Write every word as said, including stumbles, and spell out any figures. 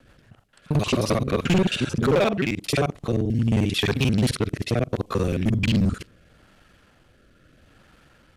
Грабли, тяпкал, у меня есть несколько тяпок любимых.